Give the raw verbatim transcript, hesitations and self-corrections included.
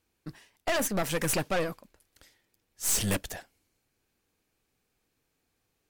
Eller ska jag bara försöka släppa det, Jakob? Släpp det.